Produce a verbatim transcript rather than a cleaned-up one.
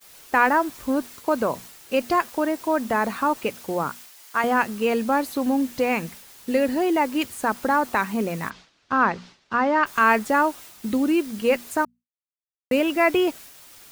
ᱛᱟᱲᱟᱢ ᱯᱷᱟᱹᱫ ᱠᱚᱫᱚ ᱮᱴᱟᱜ ᱠᱚᱨᱮ ᱠᱚ ᱰᱟᱨᱦᱟᱣ ᱠᱮᱫ ᱠᱚᱣᱟ᱾ ᱟᱭᱟᱜ ᱜᱮᱞᱵᱟᱨ ᱥᱩᱢᱩᱝ ᱴᱮᱝᱠ ᱞᱟᱹᱲᱦᱟᱹᱭ ᱞᱟᱹᱜᱤᱫ ᱥᱟᱯᱲᱟᱣ ᱛᱟᱦᱮᱸ ᱞᱮᱱᱟ ᱟᱨ ᱟᱭᱟᱜ ᱟᱨᱡᱟᱣ ᱫᱩᱨᱤᱵᱽ ᱜᱮᱫ ᱥᱟᱣ ᱨᱮᱞᱜᱟᱹᱰᱤ